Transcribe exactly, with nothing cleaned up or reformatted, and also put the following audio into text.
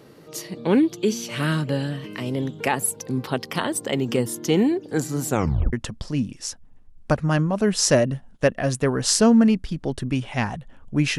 Und ich habe einen Gast im Podcast, eine Gästin, Susanne. To please. But my mother said that as there were so many people to be had, we should